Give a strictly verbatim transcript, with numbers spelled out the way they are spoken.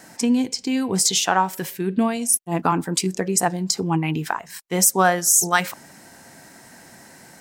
it to do was to shut off the food noise that had gone from two thirty-seven to one ninety-five. This was life.